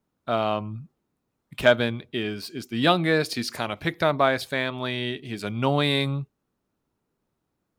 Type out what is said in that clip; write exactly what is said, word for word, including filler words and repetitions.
Um, Kevin is is the youngest. He's kind of picked on by his family. He's annoying.